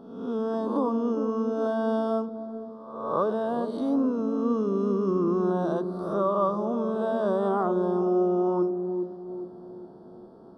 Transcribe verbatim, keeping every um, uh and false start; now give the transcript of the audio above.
ولكن أكثرهم لا يعلمون